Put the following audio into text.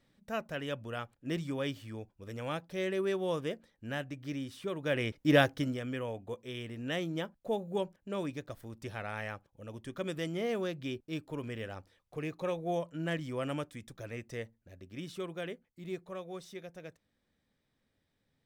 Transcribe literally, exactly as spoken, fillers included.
tata rĩa mbura nĩ riũa ihiũ mũthenya wa kerĩ wĩ wothe na digiri cia ũrugarĩ irakinyia mĩrongo ĩrĩ na inya, koguo no wĩige kabuti haraya. Ona gũtuĩka mĩthenya ĩyo ĩngĩ ĩkũrũmĩrĩra kũrĩkoragwo na riũa na matu itukanĩte na digiri cia ũrugarĩ irĩkoragwo ciĩ gatagatĩ.